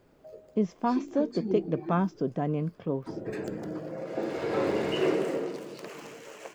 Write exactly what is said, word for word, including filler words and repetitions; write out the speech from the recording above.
It's faster to take the bus to Dunearn Close.